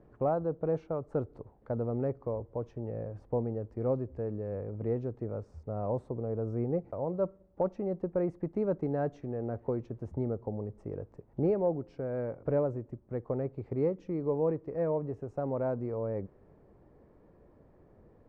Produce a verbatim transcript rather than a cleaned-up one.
Vlada je prešao crtu. Kada vam neko počinje spominjati roditelje, vrijeđati vas na osobnoj razini, onda počinjete preispitivati načine na koji ćete s njime komunicirati. Nije moguće prelaziti preko nekih riječi i govoriti e, ovdje se samo radi o egu.